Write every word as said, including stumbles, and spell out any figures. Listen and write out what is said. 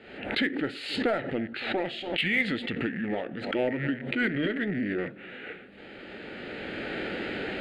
Take the step and trust Jesus to put you right with God and begin living here.